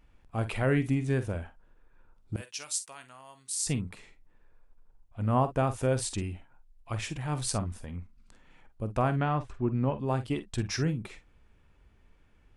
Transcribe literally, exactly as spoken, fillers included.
I carry thee thither. Let just thine arms sink. And art thou thirsty? I should have something, but thy mouth would not like it to drink.